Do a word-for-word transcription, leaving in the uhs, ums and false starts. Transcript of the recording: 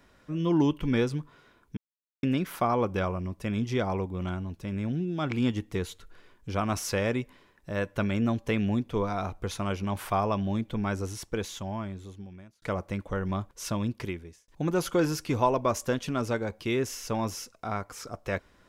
no luto mesmo. Nem fala dela, não tem nem diálogo, né? Não tem nenhuma linha de texto. Já na série, é, também não tem muito, a personagem não fala muito, mas as expressões, os momentos que ela tem com a irmã são incríveis. Uma das coisas que rola bastante nas agá quês são as, as até